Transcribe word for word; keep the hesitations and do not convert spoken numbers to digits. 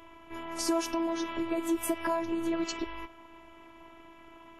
Все, что может пригодиться каждой девочке.